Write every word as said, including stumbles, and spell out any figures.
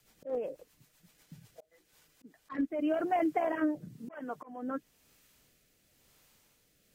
eh, anteriormente eran, bueno, como no